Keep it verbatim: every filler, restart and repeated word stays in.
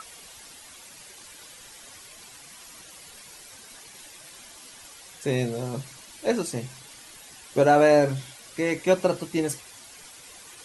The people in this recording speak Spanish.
Sí, no. Eso sí. Pero a ver, ¿qué, qué otra tú tienes?